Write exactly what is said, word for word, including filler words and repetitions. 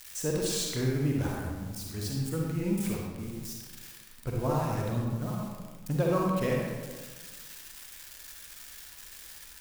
Said a scurvy baron's risen from being flunkies, but why I don't know, and I don't care.